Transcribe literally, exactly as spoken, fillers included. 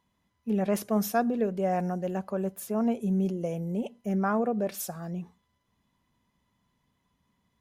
Il responsabile odierno della collezione I Millenni è Mauro Bersani.